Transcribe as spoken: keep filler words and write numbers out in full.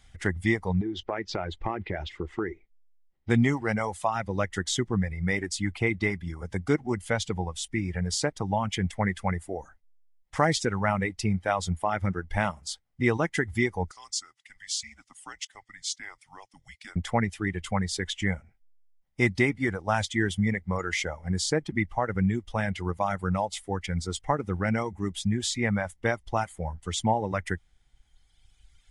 Electric Vehicle News Bite-Size Podcast for free. The new Renault five Electric Super Mini made its U K debut at the Goodwood Festival of Speed and is set to launch in twenty twenty-four. Priced at around eighteen thousand five hundred pounds, the electric vehicle concept can be seen at the French company's stand throughout the weekend twenty-third to twenty-sixth June. It debuted at last year's Munich Motor Show and is said to be part of a new plan to revive Renault's fortunes as part of the Renault Group's new C M F B E V platform for small electric